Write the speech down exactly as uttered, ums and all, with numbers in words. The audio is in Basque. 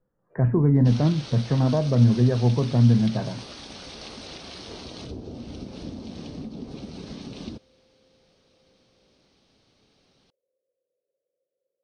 Kasu gehienetan, pertsona bat baino gehiagoko tandemetara.